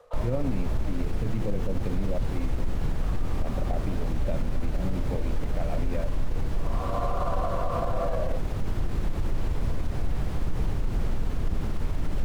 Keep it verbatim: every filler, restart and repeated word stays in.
y este tipo de contenido así tan rápido y tan dinámico y que cada día